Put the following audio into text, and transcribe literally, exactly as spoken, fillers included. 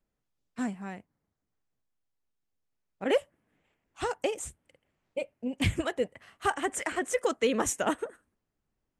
はいはい。あれは、え、すえ、ん待って、は、はち、はちこって言いました？